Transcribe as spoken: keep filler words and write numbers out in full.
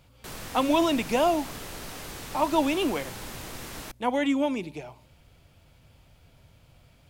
I'm willing to go. I'll go anywhere. Now, where do you want me to go?